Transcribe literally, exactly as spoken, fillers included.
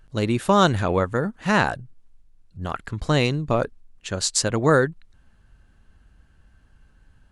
Lady Fawn, however, had not complained, but just said a word.